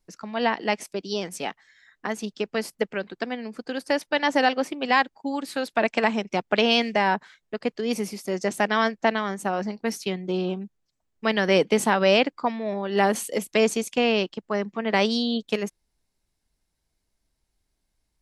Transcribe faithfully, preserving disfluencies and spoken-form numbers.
es como la, la experiencia. Así que pues de pronto también en un futuro ustedes pueden hacer algo similar, cursos para que la gente aprenda, lo que tú dices, si ustedes ya están avan- tan avanzados en cuestión de, bueno, de, de saber como las especies que, que pueden poner ahí, que les